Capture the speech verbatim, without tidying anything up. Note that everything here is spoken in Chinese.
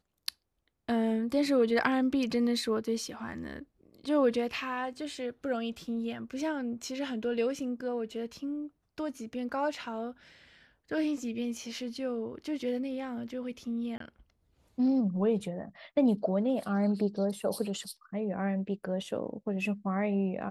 嗯，但是我觉得 R and B 真的是我最喜欢的，就我觉得它就是不容易听厌，不像其实很多流行歌，我觉得听多几遍高潮，多听几遍，其实就就觉得那样了，就会听厌了。嗯，我也觉得。那你国内 R and B 歌手，或者是华语 R and B 歌手，或者是华语